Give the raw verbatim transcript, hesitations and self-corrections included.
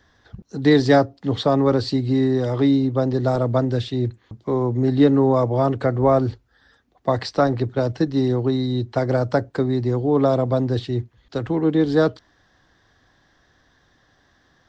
ډیر زیات نقصان ورسیږي، هغه باندې لار بند شي. میلیونو افغان کډوال پاکستان کې پراته دي، هغه تاګ راتګ کوي، دی غو لار بند شي. ته ټول ډیر زیات